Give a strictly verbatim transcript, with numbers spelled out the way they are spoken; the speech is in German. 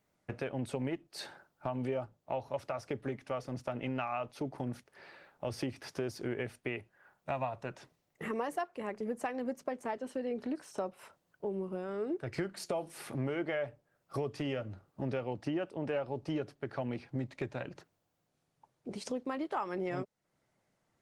Und somit haben wir auch auf das geblickt, was uns dann in naher Zukunft aus Sicht des ÖFB erwartet. Haben wir es abgehakt. Ich würde sagen, dann wird es bald Zeit, dass wir den Glückstopf umrühren. Der Glückstopf möge rotieren. Und er rotiert und er rotiert, bekomme ich mitgeteilt. Und ich drücke mal die Daumen hier.